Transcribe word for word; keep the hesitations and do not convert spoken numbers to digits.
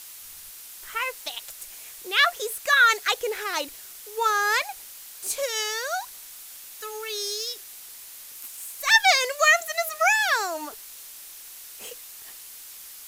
Perfect. Now he's gone, I can hide. One, two, three, seven worms in his room.